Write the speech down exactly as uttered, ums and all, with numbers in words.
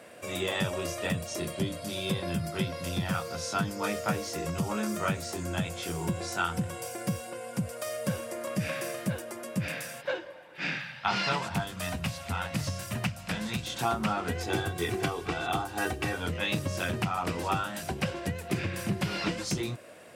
The air was dense, it breathed me in and breathed me out, the same way facing, all embracing nature all the same. I felt home in this place, and each time I returned it felt that I had never been so far away. But the scene